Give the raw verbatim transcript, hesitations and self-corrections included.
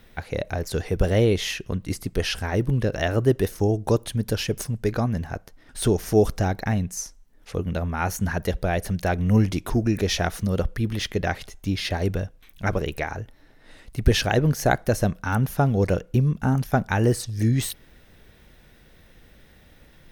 also hebräisch, und ist die Beschreibung der Erde, bevor Gott mit der Schöpfung begonnen hat. So vor Tag eins. Folgendermaßen hat er bereits am Tag null die Kugel geschaffen oder biblisch gedacht die Scheibe. Aber egal. Die Beschreibung sagt, dass am Anfang oder im Anfang alles wüst